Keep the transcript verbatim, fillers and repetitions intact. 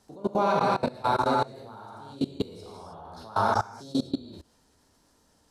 ผู้กว้างๆเป็นคลาสเป็นคลาสที่เบสออนคลาสที่